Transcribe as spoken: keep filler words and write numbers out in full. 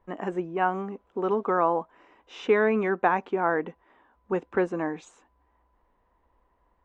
as a young little girl sharing your backyard with prisoners.